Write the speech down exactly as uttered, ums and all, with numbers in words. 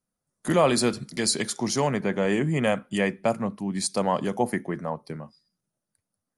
Külalised, kes ekskursioonidega ei ühine, jäid Pärnut uudistama ja kohvikuid nautima.